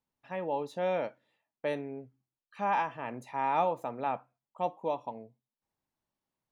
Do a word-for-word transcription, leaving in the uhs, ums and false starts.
ให้ voucher เป็นค่าอาหารเช้าสำหรับครอบครัวของ